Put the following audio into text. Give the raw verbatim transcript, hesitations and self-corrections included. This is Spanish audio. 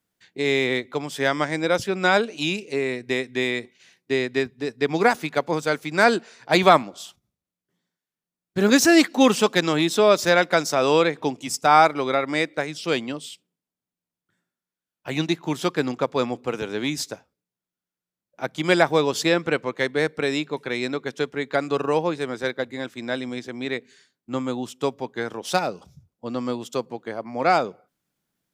eh, ¿cómo se llama? Generacional y eh, de, de, de, de, de demográfica. Pues, o sea, al final ahí vamos. Pero en ese discurso que nos hizo ser alcanzadores, conquistar, lograr metas y sueños, hay un discurso que nunca podemos perder de vista. Aquí me la juego siempre porque hay veces predico creyendo que estoy predicando rojo y se me acerca alguien al final y me dice, mire, no me gustó porque es rosado o no me gustó porque es morado.